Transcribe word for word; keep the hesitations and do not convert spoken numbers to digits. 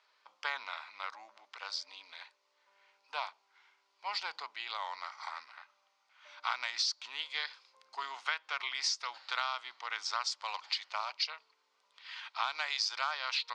Pena na rubu praznine. Da, možda je to bila ona Ana. Ana iz knjige koju vetar lista u travi pored zaspalog čitača. Ana iz raja što